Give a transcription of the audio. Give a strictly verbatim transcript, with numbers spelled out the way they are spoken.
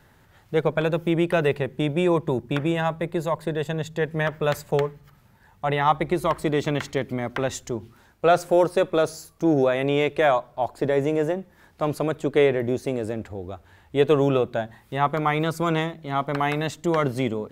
देखो पहले तो Pb का देखें, P B O two, Pb यहाँ पे किस ऑक्सीडेशन स्टेट में है, प्लस फोर, और यहाँ पे किस ऑक्सीडेशन स्टेट में है, प्लस टू। प्लस फोर से प्लस टू हुआ, यानी ये क्या ऑक्सीडाइजिंग एजेंट, तो हम समझ चुके हैं ये रिड्यूसिंग एजेंट होगा। ये तो रूल होता है। यहाँ पे माइनस वन है, यहाँ पे माइनस टू और जीरो,